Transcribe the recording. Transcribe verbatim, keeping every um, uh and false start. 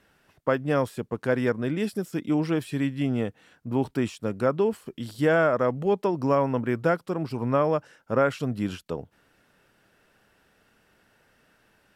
поднялся по карьерной лестнице, и уже в середине двухтысячных годов я работал главным редактором журнала Russian Digital.